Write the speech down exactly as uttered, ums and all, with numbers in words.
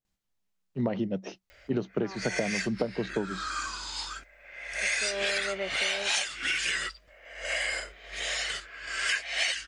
Imagínate. Y los precios acá no son tan costosos. Eso debe ser